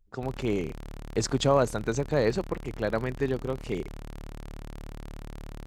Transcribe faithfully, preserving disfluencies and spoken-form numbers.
como que he escuchado bastante acerca de eso porque claramente yo creo que